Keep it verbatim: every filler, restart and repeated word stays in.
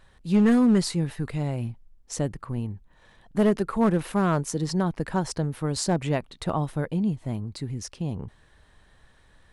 "You know, Monsieur Fouquet," said the queen, "that at the court of France it is not the custom for a subject to offer anything to his king."